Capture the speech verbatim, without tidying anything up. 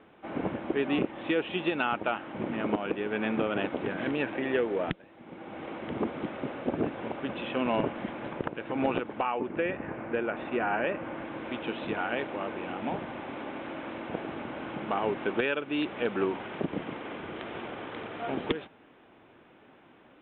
Vedi, si è ossigenata mia moglie venendo a Venezia e mia figlia è uguale. Qui ci sono le famose baute della SIAE, ufficio SIAE, qua abbiamo baute verdi e blu. Con questo